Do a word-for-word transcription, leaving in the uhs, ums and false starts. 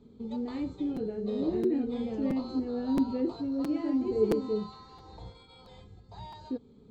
Nice Nola, though. I mean, yeah. Flags never, dress never, yeah, this is. So